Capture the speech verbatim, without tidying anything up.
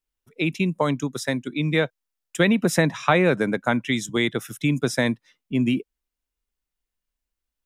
eighteen point two percent to India, twenty percent higher than the country's weight of fifteen percent in the